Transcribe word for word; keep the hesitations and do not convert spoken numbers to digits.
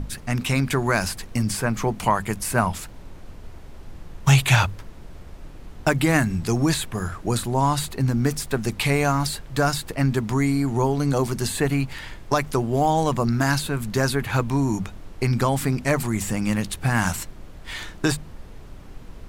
and came to rest in Central Park itself. "Wake up." Again, the whisper was lost in the midst of the chaos, dust, and debris rolling over the city like the wall of a massive desert haboob, engulfing everything in its path. The